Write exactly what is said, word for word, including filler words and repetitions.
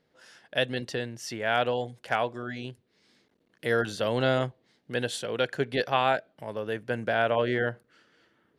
Edmonton, Seattle, Calgary, Arizona, Minnesota could get hot, although they've been bad all year.